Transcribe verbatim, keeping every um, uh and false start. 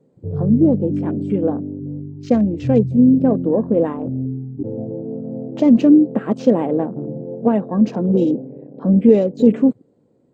彭越给抢去了，项羽率军要夺回来。战争打起来了，外黄城里，彭越最初